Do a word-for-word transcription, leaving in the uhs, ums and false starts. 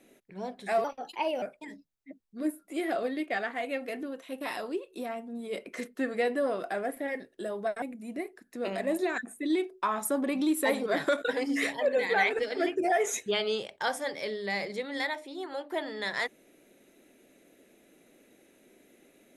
هو انتوا ازاي؟ اه ايوه. بصي هقولك على حاجة بجد مضحكة قوي. يعني كنت بجد ببقى مثلا لو بقى جديدة كنت ببقى اه، نازلة على السلم أعصاب رجلي سايبة. أزمة مش أزمة. أنا نازلة عايزة عمالة أقول لك بترعش. يعني أصلا ال- الجيم اللي أنا فيه ممكن